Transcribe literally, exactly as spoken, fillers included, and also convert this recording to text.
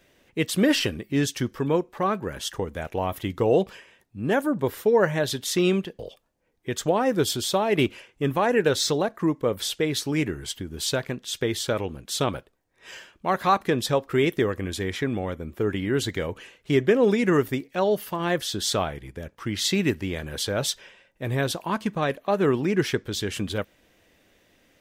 Its mission is to promote progress toward that lofty goal. Never before has it seemed. It's why the Society invited a select group of space leaders to the second Space Settlement Summit. Mark Hopkins helped create the organization more than thirty years ago. He had been a leader of the L five Society that preceded the N S S and has occupied other leadership positions ever.